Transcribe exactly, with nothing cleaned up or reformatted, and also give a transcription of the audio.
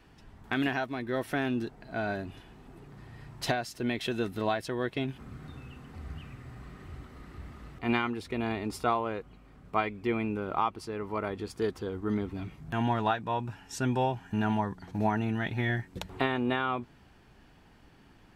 I'm gonna have my girlfriend uh, test to make sure that the lights are working. And now I'm just gonna install it by doing the opposite of what I just did to remove them. No more light bulb symbol, no more warning right here. And now